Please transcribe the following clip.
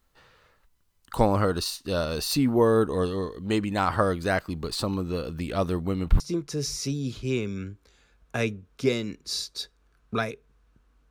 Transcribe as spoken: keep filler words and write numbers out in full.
calling her the uh, C word, or, or maybe not her exactly, but some of the, the other women. Seem to see him against, like,